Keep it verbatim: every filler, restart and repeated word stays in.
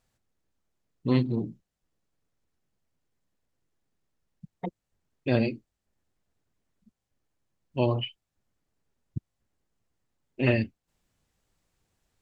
Uhum. É, lógico. É.